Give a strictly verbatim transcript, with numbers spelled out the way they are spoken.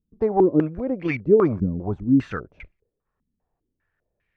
What they were unwittingly doing, though, was research.